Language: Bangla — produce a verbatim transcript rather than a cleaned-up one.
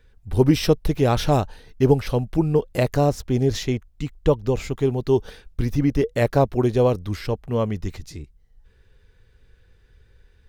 ভবিষ্যৎ থেকে আসা এবং সম্পূর্ণ একা স্পেনের সেই টিকটক দর্শকের মতো পৃথিবীতে একা পড়ে যাওয়ার দুঃস্বপ্ন আমি দেখেছি।